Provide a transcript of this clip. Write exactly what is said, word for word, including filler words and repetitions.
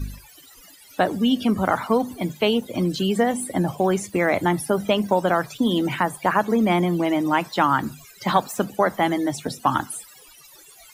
But we can put our hope and faith in Jesus and the Holy Spirit. And I'm so thankful that our team has godly men and women like John to help support them in this response.